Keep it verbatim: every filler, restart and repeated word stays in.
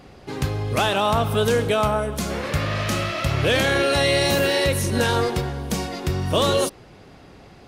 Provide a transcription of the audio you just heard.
Right off of their guard, they're laying eggs now, full of